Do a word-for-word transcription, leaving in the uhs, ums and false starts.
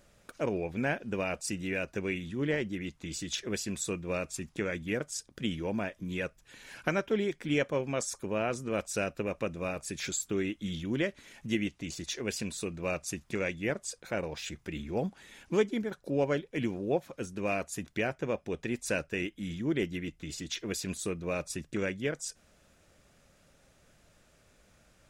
Ровно двадцать девятого июля девять тысяч восемьсот двадцать килогерц, приема нет. Анатолий Клепов, Москва, с двадцатого по двадцать шестое июля девять тысяч восемьсот двадцать килогерц, хороший прием. Владимир Коваль, Львов, с двадцать пятого по тридцатое июля девять тысяч восемьсот двадцать килогерц,